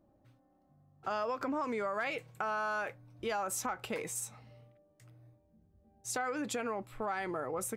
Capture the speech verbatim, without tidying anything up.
Uh, welcome home, you alright? Uh, yeah, let's talk case. Start with a general primer. What's the